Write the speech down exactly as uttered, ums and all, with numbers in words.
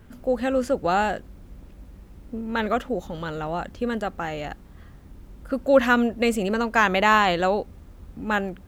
กูแค่รู้สึกว่ามันก็ถูกของมันแล้วอะที่มันจะไปอะคือกูทำในสิ่งที่มันต้องการไม่ได้แล้วมัน